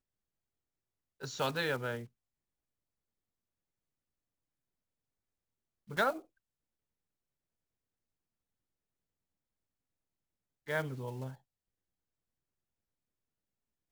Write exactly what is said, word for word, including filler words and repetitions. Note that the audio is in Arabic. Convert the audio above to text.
السعودية باين. بجد. جامد والله.